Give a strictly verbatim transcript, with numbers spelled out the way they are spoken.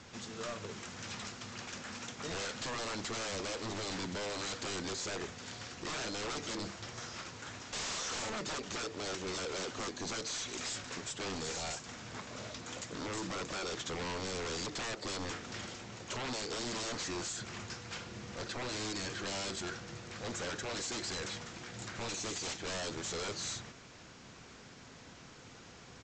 two hundred twelve, that was going to be born right there in just a second. Yeah, now we can, let me take tape measure that right quick, because that's it's extremely high. And we brought that extra long anyway. You're talking twenty-eight inches, a twenty-eight inch riser, I'm sorry, twenty-six inch, twenty-six inch riser, so that's